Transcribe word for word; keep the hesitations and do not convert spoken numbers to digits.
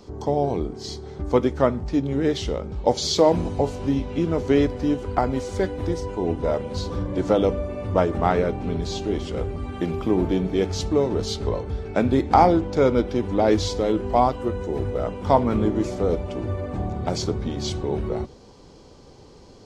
calls for the continuation of some of the innovative and effective programs developed by my administration, including the Explorers Club and the Alternative Lifestyle Pathway Program, commonly referred to as the PEACE Program.